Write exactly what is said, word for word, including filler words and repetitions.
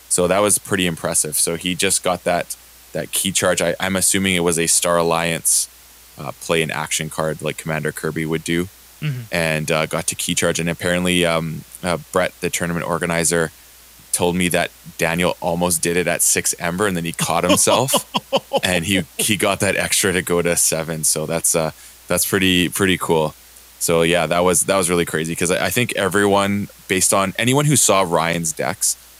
So that was pretty impressive. So he just got that that key charge. I, I'm assuming it was a Star Alliance uh, play and action card like Commander Kirby would do. Mm-hmm. And uh, got to key charge. And apparently um, uh, Brett, the tournament organizer, told me that Daniel almost did it at six Ember and then he caught himself and he he got that extra to go to seven. So that's uh that's pretty pretty cool. So yeah, that was that was really crazy because I, I think everyone, based on anyone who saw Ryan's decks,